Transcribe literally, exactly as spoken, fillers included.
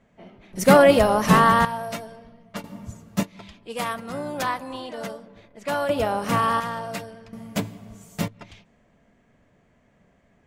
Let's go to your house. You got a moon rock needle. Let's go to your house.